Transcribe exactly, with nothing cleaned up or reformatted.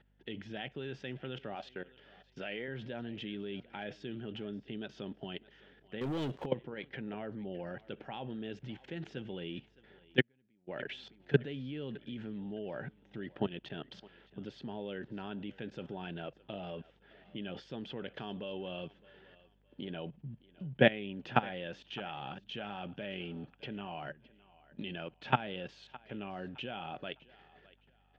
exactly the same for this roster. Zaires down in G League. I assume he'll join the team at some point. They will incorporate Kennard more. The problem is defensively, they're going to be worse. Could they yield even more three-point attempts with a smaller non-defensive lineup of, you know, some sort of combo of, you know, Bane, Tyus, Ja, Ja, Bane, Kennard, you know, Tyus, Kennard, Ja. Like,